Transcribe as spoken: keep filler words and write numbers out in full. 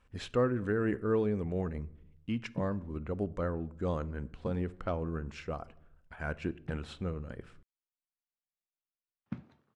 They started very early in the morning, each armed with a double-barreled gun and plenty of powder and shot, a hatchet and a snow knife.